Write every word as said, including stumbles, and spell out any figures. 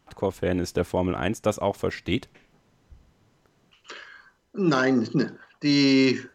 Hardcore-Fan ist der Formel eins, das auch versteht? Nein, die